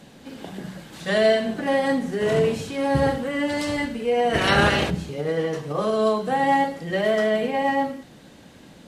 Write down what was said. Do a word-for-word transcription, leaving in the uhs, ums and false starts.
Czym prędzej się wybierajcie do Betlejem,